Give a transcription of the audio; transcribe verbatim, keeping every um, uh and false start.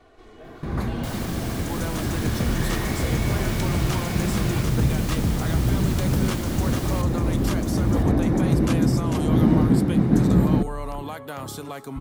Shit like a